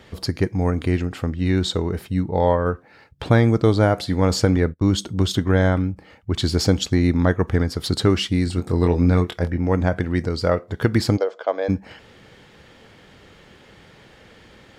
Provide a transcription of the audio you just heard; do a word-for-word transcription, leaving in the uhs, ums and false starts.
to get more engagement from you. So if you are playing with those apps, you want to send me a boost, Boostagram, which is essentially micropayments of Satoshis with a little note. I'd be more than happy to read those out. There could be some that have come in.